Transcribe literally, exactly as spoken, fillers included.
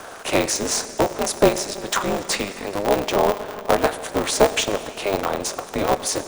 cases, open spaces between the teeth in the one jaw are left for the reception of the canines of the opposite